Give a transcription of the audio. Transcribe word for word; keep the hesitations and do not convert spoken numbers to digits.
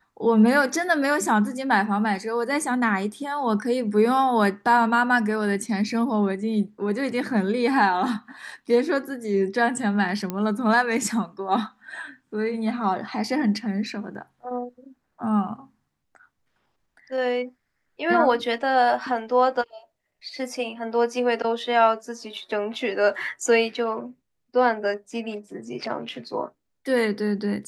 我没有，真的没有想自己买房买车。我在想哪一天我可以不用我爸爸妈妈给我的钱生活，我已经我就已经很厉害了。别说自己赚钱买什么了，从来没想过。所以你好，还是很成熟的。嗯，嗯，对，因为我觉得很多的事情，很多机会都是要自己去争取的，所以就不断的激励自己这样去做。对对对，